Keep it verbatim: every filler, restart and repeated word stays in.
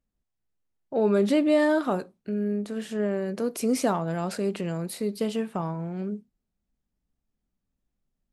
我们这边好，嗯，就是都挺小的，然后所以只能去健身房。